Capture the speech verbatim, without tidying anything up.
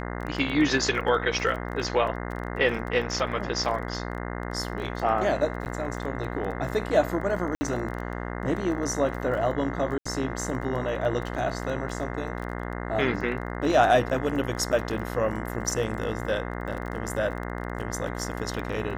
he uses an orchestra as well in, in some of his songs. Sweet. Uh, yeah, that, that sounds totally cool. I think, yeah, for whatever reason, maybe it was like their album covers seemed simple and I, I looked past them or something. Um, mm-hmm. But yeah, I, I wouldn't have expected from, from seeing those that, that it was that it was like sophisticated